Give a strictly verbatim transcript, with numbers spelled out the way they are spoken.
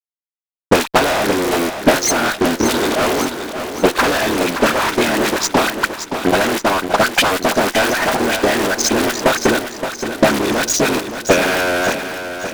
الحلقة اللي لسه الجزء الأول الحلقة اللي اتجرح فيها ليفستاين ما لسه ما اتجرحش على كذا حلقة يعني بس ليفستاين كان بيمثل